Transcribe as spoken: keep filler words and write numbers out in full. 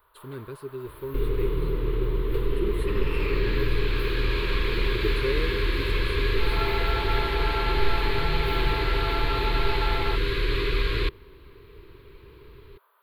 From Ambassadors of Foreign States, two sides to declare peace and secrecy.